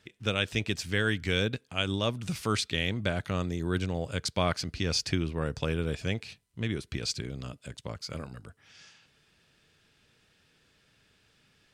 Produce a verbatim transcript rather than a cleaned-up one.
that I think it's very good. I loved the first game back on the original Xbox and P S two is where I played it, I think. Maybe it was P S two and not Xbox. I don't remember.